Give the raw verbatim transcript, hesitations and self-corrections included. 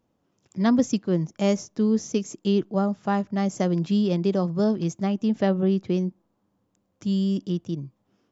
number sequence S two six eight one five nine seven G and date of birth is nineteen February twenty eighteen